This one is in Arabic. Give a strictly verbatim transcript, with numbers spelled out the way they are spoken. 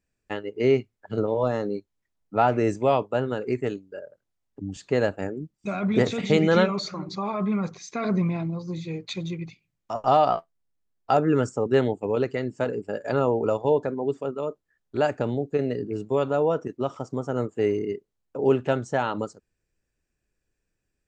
يعني ايه اللي هو يعني بعد اسبوع عقبال ما لقيت ال- المشكله، فاهمني؟ ده قبل يعني في تشات جي حين بي ان تي انا اصلا صح، قبل ما تستخدم يعني قصدي جي- تشات جي بي تي. اه قبل ما استخدمه، فبقول لك يعني الفرق. فانا لو لو هو كان موجود في الوقت دوت، لا كان ممكن الاسبوع دوت يتلخص مثلا في، اقول كام ساعه مثلا.